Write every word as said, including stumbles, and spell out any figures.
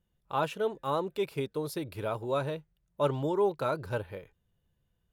आश्रम आम के खेतों से घिरा हुआ है और मोरों का घर है।